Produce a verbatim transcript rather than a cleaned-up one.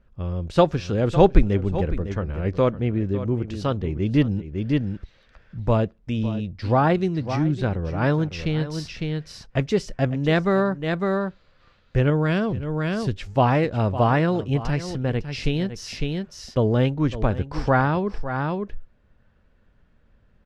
Um, selfishly, I was hoping they wouldn't get a Brooke turnout. I thought maybe they'd move it to Sunday. They didn't. They didn't. But the but driving the driving Jews out of Rhode Island chance, Island chance, I've just, I've, I've never, just, never been around, been around such vi- uh, vile, vile anti-Semitic, anti-Semitic chants, chants, the language the by language the crowd, crowd.